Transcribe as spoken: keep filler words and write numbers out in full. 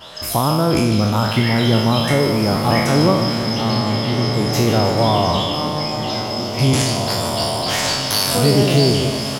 Fana i manaki mai ia mātou i a ātaua, uh, i tērā wā. He, very key.